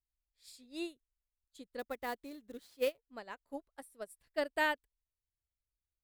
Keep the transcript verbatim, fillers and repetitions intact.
शी! चित्रपटातील दृश्ये मला खूप अस्वस्थ करतात.